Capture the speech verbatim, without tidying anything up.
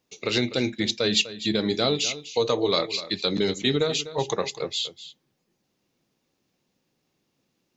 presenten cristalls piramidals o tabulars, i també en fibres o crostes.